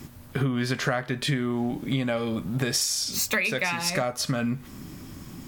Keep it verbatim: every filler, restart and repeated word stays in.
who is attracted to, you know, this straight sexy guy. Scotsman.